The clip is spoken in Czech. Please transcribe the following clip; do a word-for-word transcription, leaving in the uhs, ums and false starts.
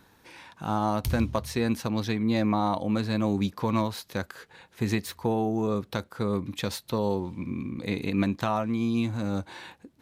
A ten pacient samozřejmě má omezenou výkonnost, jak fyzickou, tak často i, i mentální.